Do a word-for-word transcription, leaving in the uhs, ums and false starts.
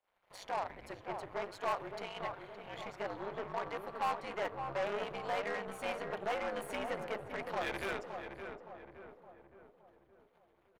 start. It's a, it's a great start routine. And, you know, she's got a little bit more difficulty that maybe later in the season, but later in the season it's getting pretty close. It is. It is.